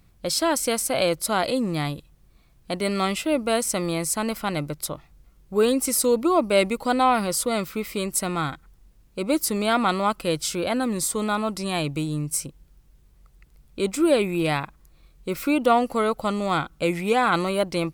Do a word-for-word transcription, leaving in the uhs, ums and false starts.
Ɛhyɛ aseɛ sɛ ɛɛtɔ a ɛnnyae. Ɛde nnɔnhwere bɛyɛ sɛ mmiɛnsa ne fa na ɛbɛtɔ. Wei nti sɛ obi wɔ baabi kɔ na wahwɛ so amfiri fie ntɛm a, ɛbɛtumi ama no aka akyiri ɛnam nsuo no ano den a ɛbɛyi nti. Ɛduru awie a, ɛfiri dɔnkɔ rekɔ no a awie a ano yɛ den